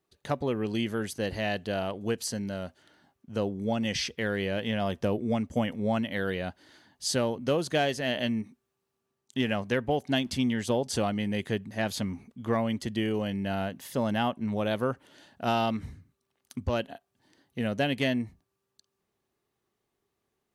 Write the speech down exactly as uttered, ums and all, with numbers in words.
couple of relievers that had uh, whips in the the one-ish area, you know, like the one point one area. So those guys, and, and you know, they're both nineteen years old, so I mean, they could have some growing to do and uh, filling out and whatever. Um, but, you know, then again,